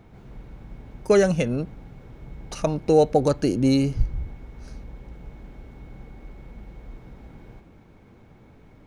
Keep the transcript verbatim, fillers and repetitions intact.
ก็ยังเห็นทำตัวปกติดี